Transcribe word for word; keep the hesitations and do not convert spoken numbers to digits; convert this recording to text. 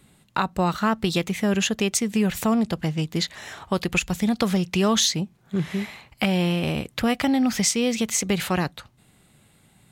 από αγάπη, γιατί θεωρούσε ότι έτσι διορθώνει το παιδί της, ότι προσπαθεί να το βελτιώσει, mm-hmm. ε, του έκανε νουθεσίες για τη συμπεριφορά του.